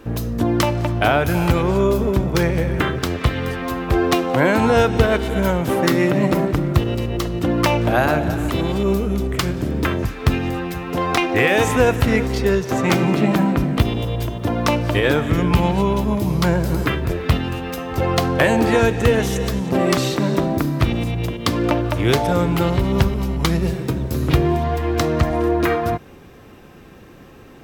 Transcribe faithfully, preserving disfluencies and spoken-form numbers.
Out of nowhere, when the background fading, out of focus, yes, the picture's changing every moment, and your destination, you don't know.